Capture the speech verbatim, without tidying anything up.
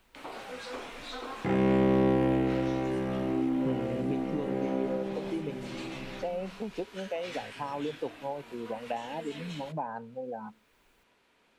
Bình thường thì công ty mình sẽ tổ chức những cái giải thao liên tục thôi, từ bóng đá đến bóng bàn hay là